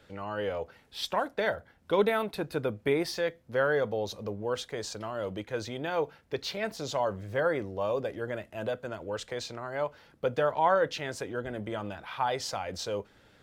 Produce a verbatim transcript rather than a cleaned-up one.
scenario. Start there. Go down to, to the basic variables of the worst case scenario, because you know the chances are very low that you're going to end up in that worst case scenario, but there are a chance that you're going to be on that high side. So